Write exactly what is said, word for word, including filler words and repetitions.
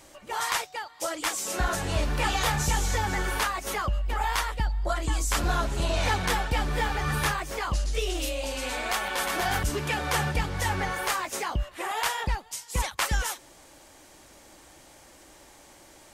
Go ahead, go. What are you smoking? Go, go, go, come in the sideshow, bruh. Go. What are you smoking? Go, go, go, come in the sideshow. Yeah. We go, go, go, come in the sideshow.